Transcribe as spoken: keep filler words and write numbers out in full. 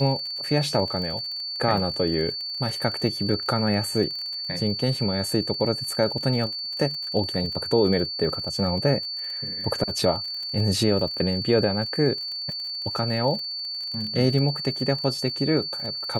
増やしたお金をガーナという、はい、まあ、比較的物価の安い、はい、人件費も安いところで使うことによって大きなインパクトを埋めるっていう形なので、僕たちは エヌジーオー だったり エヌピーオー ではなく、お金を営利目的で保持できる株